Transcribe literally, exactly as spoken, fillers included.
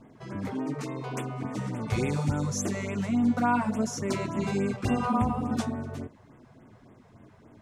Eu não sei lembrar você de cor.